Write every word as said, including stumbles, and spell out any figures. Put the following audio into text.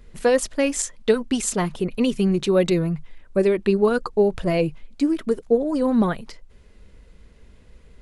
First place, don't be slack in anything that you are doing, whether it be work or play. Do it with all your might.